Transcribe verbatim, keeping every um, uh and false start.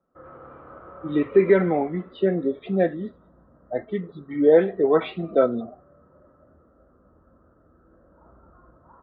Il est également huitième de finaliste à Kitzbühel et Washington.